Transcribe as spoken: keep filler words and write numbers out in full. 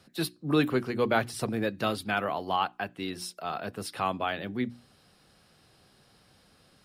Just really quickly go back to something that does matter a lot at these uh, at this combine, and we